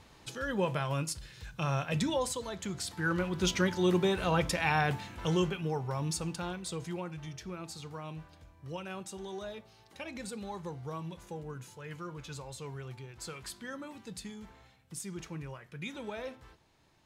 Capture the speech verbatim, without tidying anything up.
It's very well balanced. Uh, I do also like to experiment with this drink a little bit. I like to add a little bit more rum sometimes. So if you wanted to do two ounces of rum, one ounce of Lillet, kind of gives it more of a rum forward flavor, which is also really good. So experiment with the two and see which one you like. But either way,